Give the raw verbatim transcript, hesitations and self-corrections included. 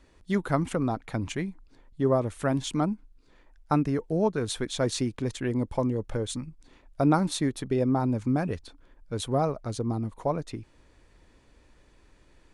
You come from that country, you are a Frenchman, and the orders which I see glittering upon your person announce you to be a man of merit, as well as a man of quality.